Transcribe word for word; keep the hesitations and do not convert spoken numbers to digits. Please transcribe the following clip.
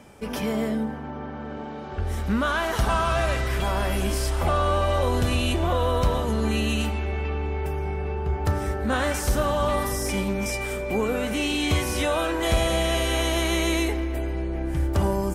My heart cries, holy, holy. My soul sings, worthy is your name.